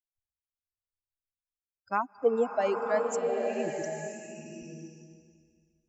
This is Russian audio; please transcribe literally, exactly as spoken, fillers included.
Как мне поиграть в игры?